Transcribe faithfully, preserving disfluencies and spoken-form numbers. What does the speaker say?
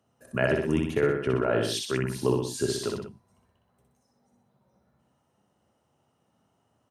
mathematically characterized spring flow system.